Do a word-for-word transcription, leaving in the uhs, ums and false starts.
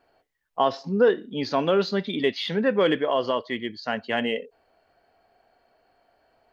Aslında insanlar arasındaki iletişimi de böyle bir azaltıyor gibi sanki. Hani